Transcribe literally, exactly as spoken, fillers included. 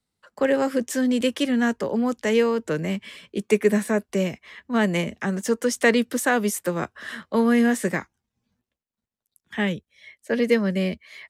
これは普通にできるなと思ったよとね、言ってくださって、まあね、あの、ちょっとしたリップサービスとは思いますが。はい。それでもね、